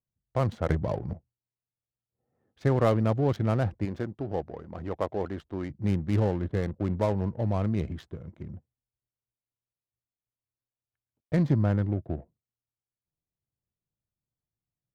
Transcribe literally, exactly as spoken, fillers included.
Panssarivaunu. Seuraavina vuosina nähtiin sen tuhovoima, joka kohdistui niin viholliseen kuin vaunun omaan miehistöönkin. Ensimmäinen luku.